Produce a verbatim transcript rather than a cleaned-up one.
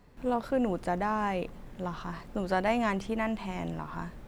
เราคือหนูจะได้เหรอคะหนูจะได้งานที่นั่นแทนเหรอคะ